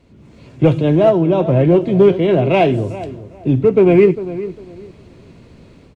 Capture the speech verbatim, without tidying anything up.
Los traslado de un lado para el otro y no le genera el arraigo. El propio Memir